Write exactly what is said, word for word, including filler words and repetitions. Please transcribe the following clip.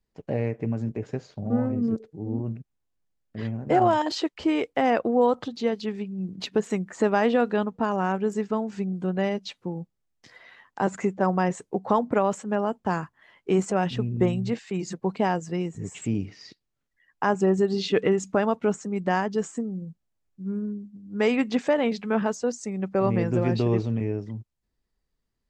é, tem umas interseções e Uhum. tudo. É bem Eu legal. acho que é o outro de adivinhar, tipo assim, que você vai jogando palavras e vão vindo, né? Tipo, as que estão mais, o quão próxima ela tá. Esse eu acho bem Hum, difícil, porque às é vezes, difícil. às vezes eles, jo- eles põem uma proximidade assim, hum, meio diferente do meu raciocínio, pelo Meio menos. Eu acho ele, duvidoso mesmo.